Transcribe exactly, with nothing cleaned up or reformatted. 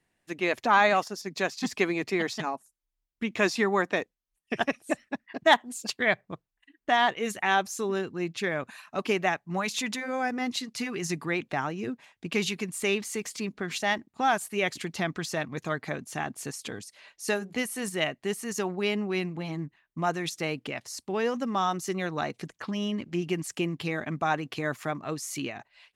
the gift. I also suggest just giving it to yourself because you're worth it. that's, that's true. That is absolutely true. Okay, that Moisture Duo I mentioned too is a great value because you can save sixteen percent plus the extra ten percent with our code Sad Sisters. So this is it. This is a win-win-win Mother's Day gift. Spoil the moms in your life with clean vegan skincare and body care from Osea.